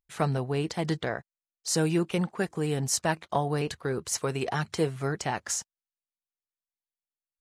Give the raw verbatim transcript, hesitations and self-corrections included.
from the weight editor, so you can quickly inspect all weight groups for the active vertex.